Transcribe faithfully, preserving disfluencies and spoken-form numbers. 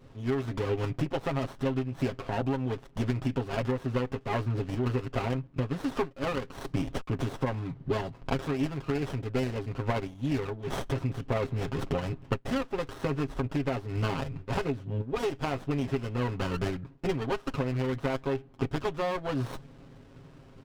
years ago when people somehow still didn't see a problem with giving people's addresses out to thousands of viewers at a time. Now this is from Eric's speech, which is from, well, actually even Creation Today doesn't provide a year, which doesn't surprise me at this point, but Tearflix says it's from two thousand nine. That is way past when you should have known better, dude. Anyway, what's the claim here exactly? The pickle jar was